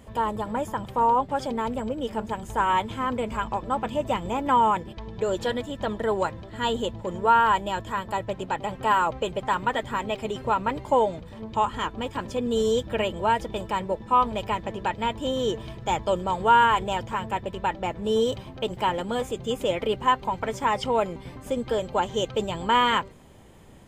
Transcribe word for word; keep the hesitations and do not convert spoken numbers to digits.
ศาลยังไม่สั่งฟ้องเพราะฉะนั้นยังไม่มีคำสั่งศาลห้ามเดินทางออกนอกประเทศอย่างแน่นอนโดยเจ้าหน้าที่ตำรวจให้เหตุผลว่าแนวทางการปฏิบัติดังกล่าวเป็นไปตามมาตรฐานในคดีความมั่นคงเพราะหากไม่ทำเช่นนี้เกรงว่าจะเป็นการบกพร่องในการปฏิบัติหน้าที่แต่ตนมองว่าแนวทางการปฏิบัติแบบนี้เป็นการละเมิดสิทธิเสรีภาพของประชาชนซึ่งเกินกว่าเหตุเป็นอย่างมาก